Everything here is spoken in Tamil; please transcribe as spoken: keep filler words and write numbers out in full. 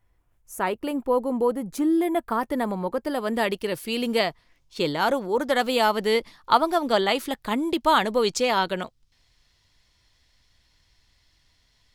சைக்கிளிங் போகும்போது ஜில்லுன்னு காத்து நம்ம முகத்துல வந்து அடிக்கிற ஃபீலிங்க எல்லாரும் ஒரு தடவையாவது அவங்கவங்க லைஃப்ல கண்டிப்பா அனுபவிச்சே ஆகணும்.